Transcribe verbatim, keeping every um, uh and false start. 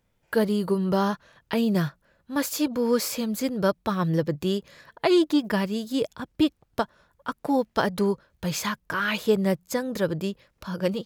ꯀꯔꯤꯒꯨꯝꯕ ꯑꯩꯅ ꯃꯁꯤꯕꯨ ꯁꯦꯝꯖꯤꯟꯕ ꯄꯥꯝꯂꯕꯗꯤ ꯑꯩꯒꯤ ꯒꯥꯔꯤꯒꯤ ꯑꯄꯤꯛꯄ ꯑꯀꯣꯞꯄ ꯑꯗꯨ ꯄꯩꯁꯥ ꯀꯥ ꯍꯦꯟꯅ ꯆꯪꯗ꯭ꯔꯕꯗꯤ ꯐꯒꯅꯤ꯫